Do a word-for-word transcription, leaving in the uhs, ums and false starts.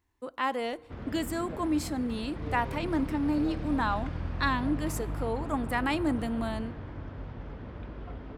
आरो गोजौ कमिसननि दाथाय मोनखांनायनि उनाव आं गोसोखौ रंजानाय मोनदोंमोन।